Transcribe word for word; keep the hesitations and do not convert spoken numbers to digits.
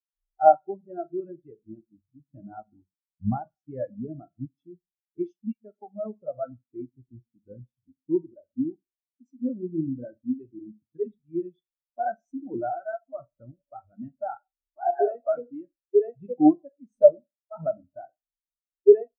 A coordenadora de eventos do Senado, Márcia Yamaguchi, explica como é o trabalho feito com estudantes de todo o Brasil que se reúnem em Brasília durante três dias para simular a atuação parlamentar, para fazer de conta que são parlamentares. Durante